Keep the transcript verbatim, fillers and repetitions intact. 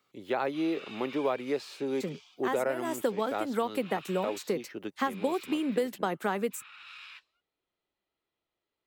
as well as the Vulcan rocket that launched it, have both been built by private